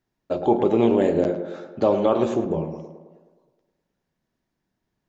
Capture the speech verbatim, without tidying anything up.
La Copa de Noruega del Nord de futbol.